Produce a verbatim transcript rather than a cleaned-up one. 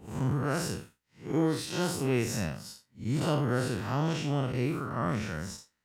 Wait, now, you know, how much you want to pay for car insurance?